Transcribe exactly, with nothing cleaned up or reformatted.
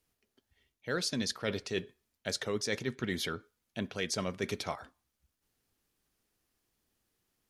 Harrison is credited as co-executive producer and played some of the guitar.